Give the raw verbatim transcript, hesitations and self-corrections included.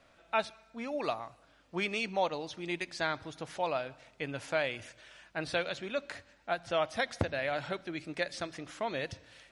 as we all are. We need models, we need examples to follow in the faith. And so as we look at our text today, I hope that we can get something from it